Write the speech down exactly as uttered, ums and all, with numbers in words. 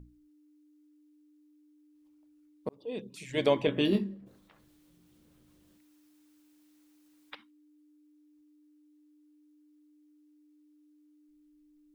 Ok, tu jouais dans quel pays?